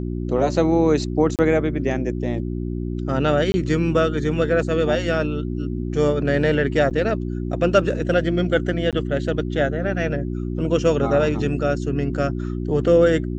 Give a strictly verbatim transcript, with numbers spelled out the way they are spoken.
थोड़ा सा वो स्पोर्ट्स वगैरह पे भी ध्यान देते हैं। हाँ ना भाई, जिम जिम वगैरह सब है भाई यहाँ ल- जो नए नए लड़के आते हैं ना, अपन तब इतना जिम विम करते नहीं है, जो फ्रेशर बच्चे आते हैं ना नए नए, उनको शौक रहता है हाँ भाई हाँ। जिम का, स्विमिंग का। तो वो तो एक